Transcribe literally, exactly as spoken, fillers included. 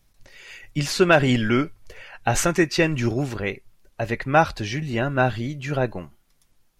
Il se marie le à Saint-Étienne-du-Rouvray avec Marthe Julien Marie Duragon.